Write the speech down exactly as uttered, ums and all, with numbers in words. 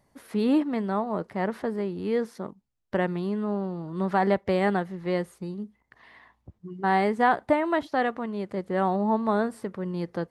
firme, não, eu quero fazer isso. Pra mim não, não vale a pena viver assim. Mas ah, tem uma história bonita, entendeu? Um romance bonito